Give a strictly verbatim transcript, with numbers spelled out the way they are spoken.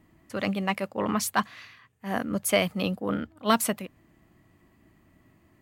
näkökulmasta. Mutta se, että niin kun lapset